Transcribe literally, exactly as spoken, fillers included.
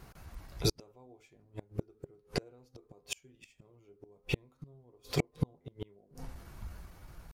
Zdawało się, jakby dopiero teraz dopatrzyli się, że była piękną, roztropną i miłą.